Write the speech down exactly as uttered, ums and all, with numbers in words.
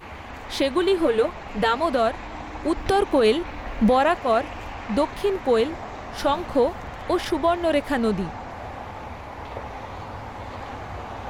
সেগুলি হল দামোদর, উত্তর কোয়েল, বরাকর, দক্ষিণ কোয়েল, শঙ্খ ও সুবর্ণরেখা নদী।